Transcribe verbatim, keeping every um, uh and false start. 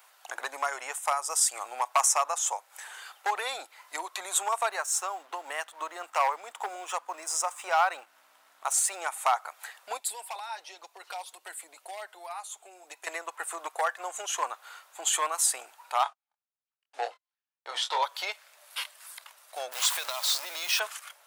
A grande maioria faz assim, ó, numa passada só. Porém, eu utilizo uma variação do método oriental. É muito comum os japoneses afiarem assim a faca. Muitos vão falar, ah, Diego, por causa do perfil de corte, o aço, com, dependendo do perfil do corte, não funciona. Funciona assim, tá? Bom, eu estou aqui com alguns pedaços de lixa.